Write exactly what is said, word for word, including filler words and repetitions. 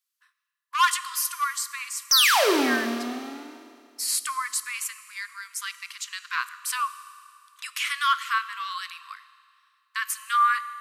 Logical storage space for weird storage space in weird rooms like the kitchen and the bathroom. So, you cannot have it all anymore. That's not